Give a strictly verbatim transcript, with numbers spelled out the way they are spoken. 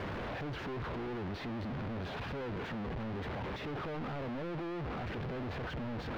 His fourth goal of the season and his third from the point of his pocket. Here come Adam Mulgrew after thirty-six minutes